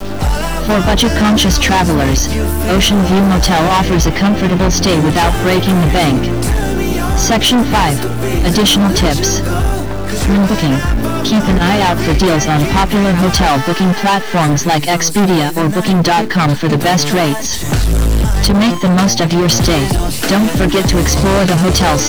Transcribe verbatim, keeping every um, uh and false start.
For budget-conscious travelers, Ocean View Motel offers a comfortable stay without breaking the bank. Section five. Additional tips. When booking, keep an eye out for deals on popular hotel booking platforms like Expedia or Booking dot com for the best rates. To make the most of your stay, don't forget to explore the hotel's